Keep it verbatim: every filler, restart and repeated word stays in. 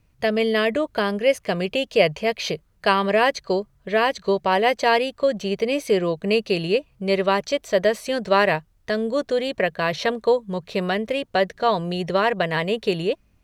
Tamil Nadu Congress committee के अध्यक्ष कामराज को राजगोपालाचारी को जीतने से रोकने के लिए निर्वाचित सदस्यों द्वारा तंगुतुरी प्रकाशम को मुख्यमंत्री पद का उम्मीदवार बनाने के लिए